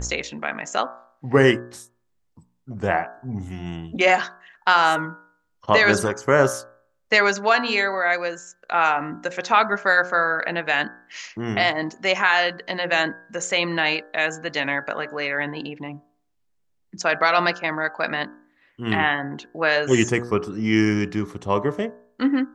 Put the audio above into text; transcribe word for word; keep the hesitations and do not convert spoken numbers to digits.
station by myself. Wait, that. Mm-hmm. Yeah. Um, Hot there was Express. There was one year where I was um, the photographer for an event, mm. and they had an event the same night as the dinner, but like later in the evening. So I brought all my camera equipment mm. and was. Oh, you take photo- you do photography? Mm-hmm.